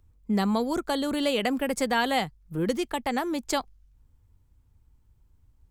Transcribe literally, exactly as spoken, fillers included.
நம்ம ஊர் கல்லூரில இடம் கிடைச்சதால விடுதி கட்டணம் மிச்சம்.